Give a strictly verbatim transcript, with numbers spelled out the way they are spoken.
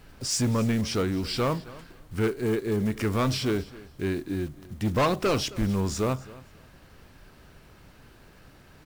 סימנים שהיו שם, ומכיוון שדיברת על שפינוזה,